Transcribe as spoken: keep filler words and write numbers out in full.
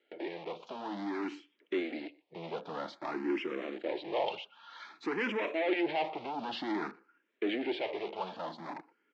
In the four years, eighty, and you get the rest. Five years, you're at one hundred thousand dollars. So here's what all you have to do this year, is you just have to hit twenty thousand dollars.